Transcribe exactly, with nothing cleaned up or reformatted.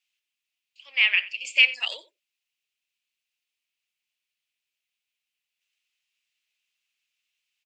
Hôm nào rảnh chị đi xem thử.